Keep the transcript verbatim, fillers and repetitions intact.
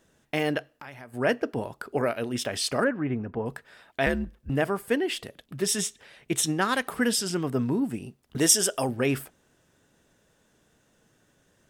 And I have read the book, or at least I started reading the book, and never finished it. This is, it's not a criticism of the movie. This is a Rafe